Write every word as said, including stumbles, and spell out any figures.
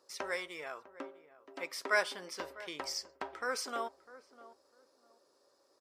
Radio. Expressions of peace. Personal.